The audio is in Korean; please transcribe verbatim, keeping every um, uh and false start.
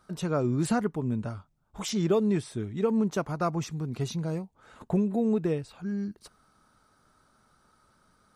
단체가 의사를 뽑는다. 혹시 이런 뉴스, 이런 문자 받아보신 분 계신가요? 공공의대 설